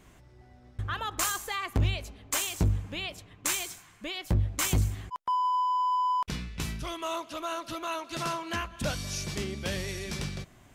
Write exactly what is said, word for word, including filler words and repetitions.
I'm a boss ass bitch, bitch, bitch, bitch, bitch, bitch. Come on, come on, come on, come on, now touch me, baby.